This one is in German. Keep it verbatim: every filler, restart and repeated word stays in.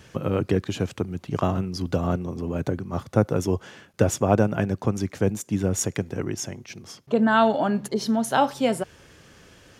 äh, Geldgeschäfte mit Iran, Sudan und so weiter gemacht hat. Also das war dann eine Konsequenz dieser Secondary Sanctions. Genau, und ich muss auch hier sagen,